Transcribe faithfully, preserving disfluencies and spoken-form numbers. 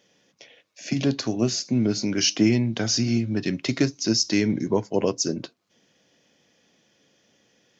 Viele Touristen müssen gestehen, dass sie mit dem Ticketsystem überfordert sind.